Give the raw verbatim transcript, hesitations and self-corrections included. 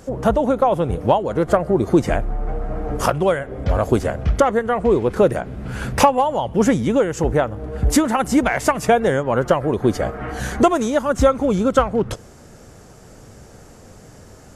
他都会告诉你往我这个账户里汇钱，很多人往那汇钱。诈骗账户有个特点，他往往不是一个人受骗呢，经常几百上千的人往这账户里汇钱。那么你银行监控一个账户